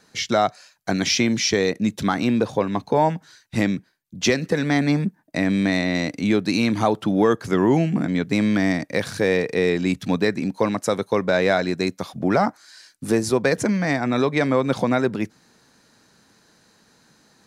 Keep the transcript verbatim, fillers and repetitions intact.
יש לה אנשים שנטמעים בכל מקום, הם ג'נטלמנים, הם יודעים how to work the room, הם יודעים איך להתמודד עם כל מצב וכל בעיה על ידי תחבולה, וזו בעצם אנלוגיה מאוד נכונה לברית.